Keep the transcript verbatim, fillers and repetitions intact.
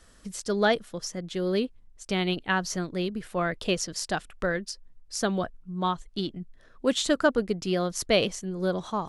"It's delightful," said Julie, standing absently before a case of stuffed birds, somewhat moth-eaten, which took up a good deal of space in the little hall.